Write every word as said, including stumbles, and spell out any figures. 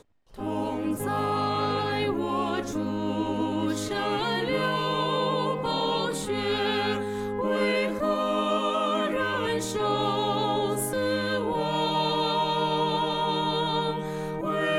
同在我主神流宝血，为何忍受